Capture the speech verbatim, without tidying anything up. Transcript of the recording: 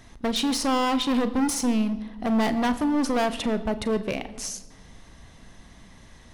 But she saw she had been seen, and that nothing was left her but to advance.